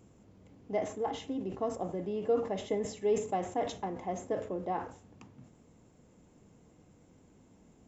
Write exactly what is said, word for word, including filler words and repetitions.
that's largely because of the legal questions raised by such untested products